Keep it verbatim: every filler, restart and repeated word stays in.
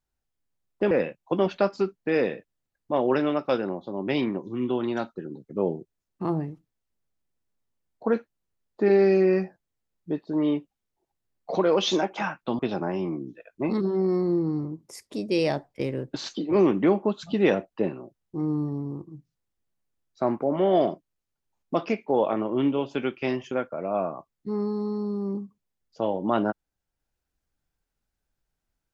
でも、この二つって、まあ、俺の中でのそのメインの運動になってるんだけど、はい。これって、別に、これをしなきゃと思うわけじゃないんだよね。うーん。好きでやってる。好き、うん、両方好きでやってんの。うーん。散歩も、まあ結構、あの、運動する犬種だから、うーん。そう、まあな、